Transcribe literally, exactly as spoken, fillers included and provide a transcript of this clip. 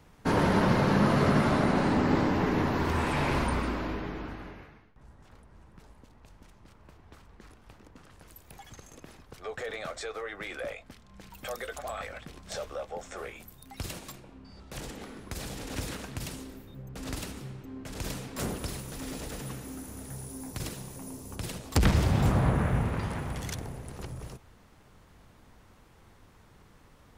Locating artillery relay. Target acquired. Sub-level three.